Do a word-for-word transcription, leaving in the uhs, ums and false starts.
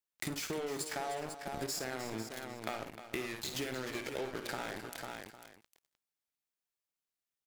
controls how the sound um, is generated over time.